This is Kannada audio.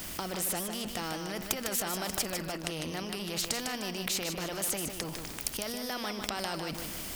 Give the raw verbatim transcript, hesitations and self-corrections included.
ಅವರ ಸಂಗೀತ, ನೃತ್ಯದ ಸಾಮರ್ಥ್ಯಗಳ ಬಗ್ಗೆ ನಮಗೆ ಎಷ್ಟೆಲ್ಲ ನಿರೀಕ್ಷೆ, ಭರವಸೆ ಇತ್ತು, ಎಲ್ಲ ಮಣ್ಪಾಲಾಗೋಯ್ತು.